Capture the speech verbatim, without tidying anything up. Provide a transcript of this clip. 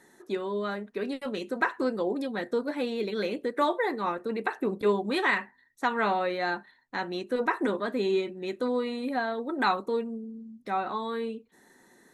Dụ kiểu như mẹ tôi bắt tôi ngủ nhưng mà tôi cứ hay lẻn lẻn tôi trốn ra ngoài tôi đi bắt chuồn chuồn biết à, xong rồi à, à, mẹ tôi bắt được á thì mẹ tôi uh, quýnh đầu tôi, trời ơi.